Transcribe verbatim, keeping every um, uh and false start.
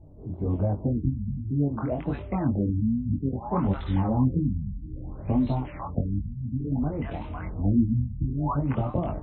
Yogakan dia di atas panggung bersama malam ini. Sontak dan mereka menginginkan Bapak.